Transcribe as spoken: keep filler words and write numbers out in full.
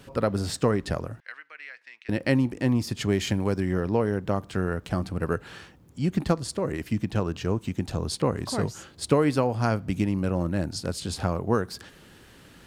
that I was a storyteller. Everybody, I think, in any any situation, whether you're a lawyer, doctor, accountant, whatever, you can tell the story. If you can tell a joke, you can tell a story. So stories all have beginning, middle, and ends. That's just how it works.